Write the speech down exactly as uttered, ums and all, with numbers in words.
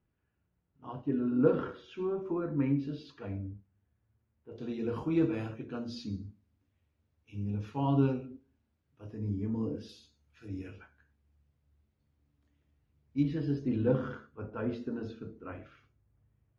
Laat julle lig so voor mense skyn, dat hulle julle goeie werke kan sien, en julle Vader, wat in die hemel is, verheerlik. Jesus is die lig wat duisternis verdryf.